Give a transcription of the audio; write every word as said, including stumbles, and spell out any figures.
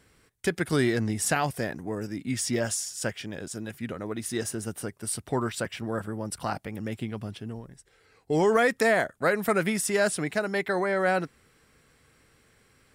typically in the south end where the E C S section is. And if you don't know what E C S is, that's like the supporter section where everyone's clapping and making a bunch of noise. Well, we're right there, right in front of E C S, and we kind of make our way around